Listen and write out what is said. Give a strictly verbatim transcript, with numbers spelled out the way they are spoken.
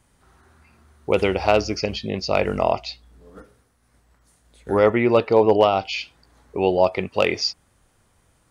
whether it has the extension inside or not. Sure. Wherever you let go of the latch, it will lock in place.